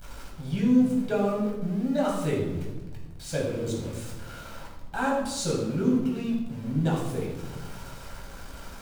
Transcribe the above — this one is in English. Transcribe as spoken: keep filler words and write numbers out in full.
"You've done nothing," said Elizabeth. "Absolutely nothing."